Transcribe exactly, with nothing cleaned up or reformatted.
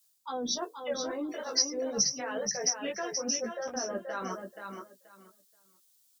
El joc té una introducció inicial que explica el concepte de la trama.